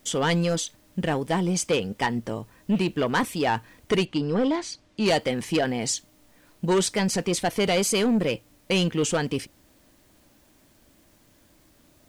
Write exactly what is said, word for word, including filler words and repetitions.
ocho años, raudales de encanto, diplomacia, triquiñuelas y atenciones. Buscan satisfacer a ese hombre e incluso anticipar